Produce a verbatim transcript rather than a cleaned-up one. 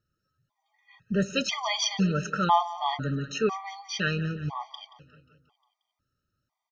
The situation was caused by the mature China market.